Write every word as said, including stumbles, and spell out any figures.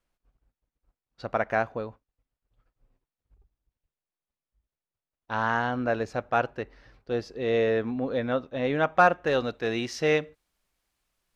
O sea, para cada juego. Ándale, esa parte. Entonces, eh, mu- en ot- hay una parte donde te dice